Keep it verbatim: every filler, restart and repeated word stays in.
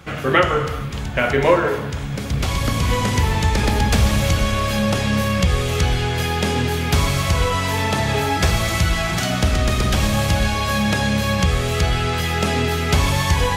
Remember, happy motoring.